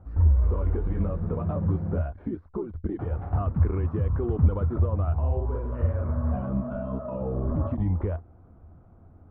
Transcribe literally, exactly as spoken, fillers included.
Только двенадцатого августа. Физкульт-привет. Открытие клубного сезона Open Air эн эл о. Вечеринка